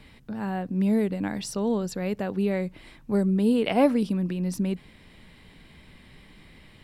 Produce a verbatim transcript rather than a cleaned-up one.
uh, mirrored in our souls, right? That we are, we're made, every human being is made